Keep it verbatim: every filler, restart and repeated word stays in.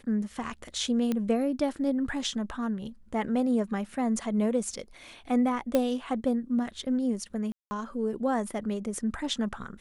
from the fact that she made a very definite impression upon me, that many of my friends had noticed it, and that they had been much amused when they saw who it was that made this impression upon me.